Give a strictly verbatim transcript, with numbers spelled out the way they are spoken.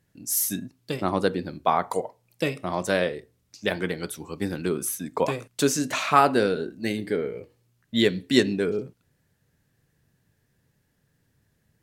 四，对，然后再变成八卦，对，然后再两个两个组合变成六十四卦，对，就是它的那个演变的